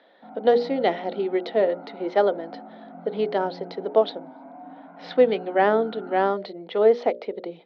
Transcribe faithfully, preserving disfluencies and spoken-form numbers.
But no sooner had he returned to his element than he darted to the bottom, swimming round and round in joyous activity,